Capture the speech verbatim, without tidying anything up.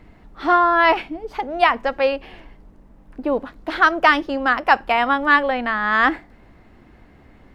เฮ้ยฉันอยากจะไปอยู่ท่ามกลางหิมะกับแกมากๆเลยนะ